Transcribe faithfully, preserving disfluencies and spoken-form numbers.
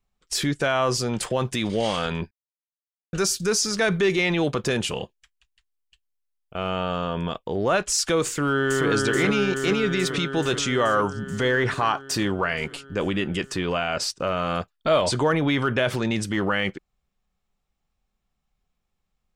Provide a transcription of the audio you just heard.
two thousand twenty-one. This this has got big annual potential. Um, let's go through. Is there any any of these people that you are very hot to rank that we didn't get to last? Uh, oh, Sigourney Weaver definitely needs to be ranked.